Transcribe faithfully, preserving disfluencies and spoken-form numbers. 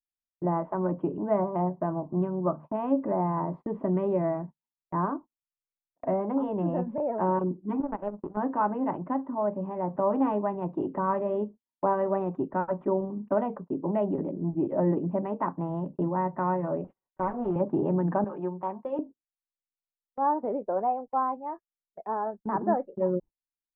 là xong rồi chuyển về vào một nhân vật khác là Susan Mayer. Đó. Ê, nói nghe nè, ờ, nếu như mà em chỉ mới coi mấy đoạn kết thôi thì hay là tối nay qua nhà chị coi đi. Qua qua nhà chị coi chung. Tối nay chị cũng đang dự định duyệt- ờ, luyện thêm mấy tập nè. Thì qua coi rồi có gì á chị em mình có nội dung tám tiếp. Vâng, thế thì tối nay em qua nhá. Ờ, Ừ, tám giờ chị nhỉ? được.